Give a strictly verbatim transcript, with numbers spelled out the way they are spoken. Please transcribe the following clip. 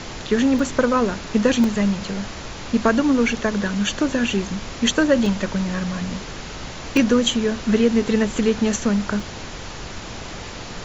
Я уже, небось, порвала и даже не заметила. И подумала уже тогда, ну что за жизнь, и что за день такой ненормальный. И дочь ее, вредная тринадцатилетняя Сонька.